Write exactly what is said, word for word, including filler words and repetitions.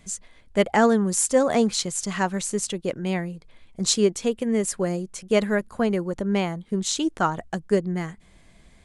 that Ellen was still anxious to have her sister get married, and she had taken this way to get her acquainted with a man whom she thought a good match.